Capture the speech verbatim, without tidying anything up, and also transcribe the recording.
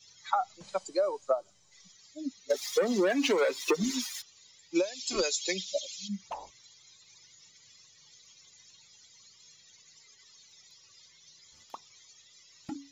tough to go further. Interesting, interesting. Interesting.